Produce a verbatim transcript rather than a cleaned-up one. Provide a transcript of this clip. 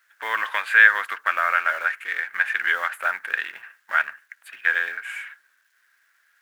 por los consejos, tus palabras, la verdad es que me sirvió bastante y bueno, si quieres